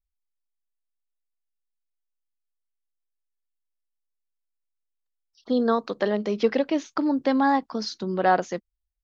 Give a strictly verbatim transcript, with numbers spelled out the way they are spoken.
Sí, no, totalmente. Yo creo que es como un tema de acostumbrarse,